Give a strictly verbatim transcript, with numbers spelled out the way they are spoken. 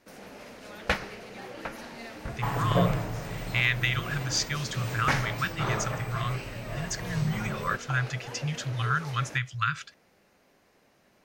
wrong, and they don't have the skills to evaluate when they get something wrong, then it's going to be really hard for them to continue to learn once they've left